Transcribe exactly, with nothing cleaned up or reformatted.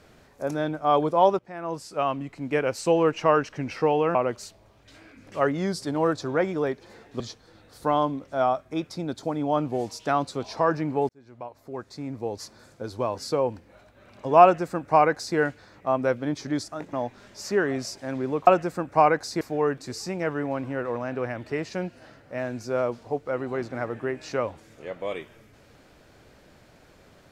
And then uh, with all the panels, um, you can get a solar charge controller. Products are used in order to regulate the from uh, eighteen to twenty-one volts down to a charging voltage of about fourteen volts as well. So a lot of different products here um, that have been introduced in the series, and we look at a lot of different products here. Forward to seeing everyone here at Orlando Hamcation, and uh, hope everybody's going to have a great show. Yeah, buddy.